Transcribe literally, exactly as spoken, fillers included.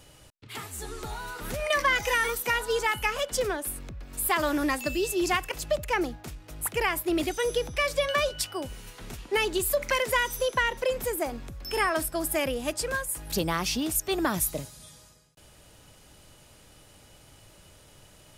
Nová královská zvířátka Hatchimals. V salonu nazdobí zvířátka třpitkami. S krásnými doplňky v každém vajíčku. Najdi super vzácný pár princezen. Královskou sérii Hatchimals přináší Spin Master.